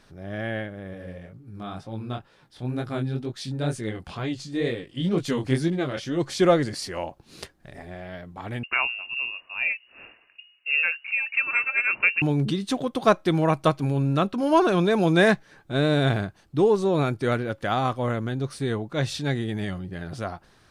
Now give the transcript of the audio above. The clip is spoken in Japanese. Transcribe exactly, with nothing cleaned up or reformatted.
ねえー、まあそんなそんな感じの独身男性が今パンイチで命を削りながら収録してるわけですよ。えー、バレンもう義理チョコとかってもらったってもうなんとも思わないよねもうね、えー、どうぞなんて言われたってああこれはめんどくせえお返ししなきゃいけねえよみたいなさ、